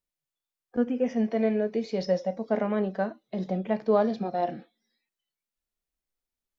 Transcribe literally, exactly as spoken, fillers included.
Tot i que se'n tenen notícies des d'època romànica, el temple actual és modern.